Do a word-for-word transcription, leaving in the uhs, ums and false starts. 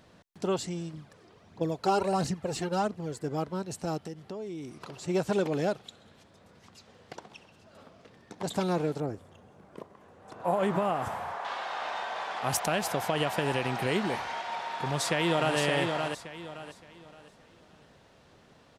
sin colocarla, sin presionar, pues The Barman está atento y consigue hacerle volear. Ya está en la red otra vez. ¡Ahí va! Hasta esto falla Federer, increíble. Cómo se ha ido ahora de...